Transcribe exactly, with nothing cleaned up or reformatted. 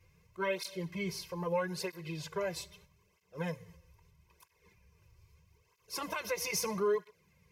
Grace and peace from our Lord and Savior Jesus Christ. Amen. Sometimes I see some group